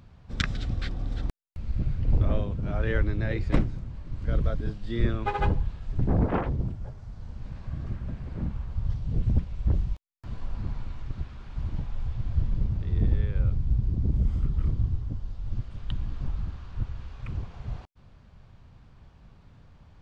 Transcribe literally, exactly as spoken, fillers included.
So out here in the Nations, forgot about this gym.